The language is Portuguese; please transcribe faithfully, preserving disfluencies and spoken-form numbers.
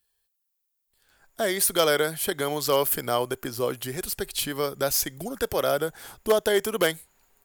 É isso, galera. Chegamos ao final do episódio de retrospectiva da segunda temporada do Até aí Tudo Bem.